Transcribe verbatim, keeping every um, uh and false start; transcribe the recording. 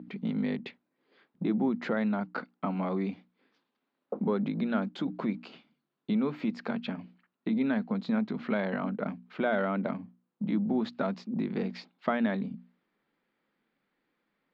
to him head. They both try knack am away, but the Guinea too quick. E no fit catch am. The Guinea continue to fly around am, fly around am. The bull start dey vex. Finally,